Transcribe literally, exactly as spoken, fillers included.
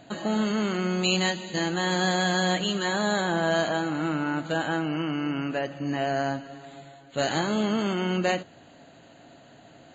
من السماء ماء فأنبتنا فأنبت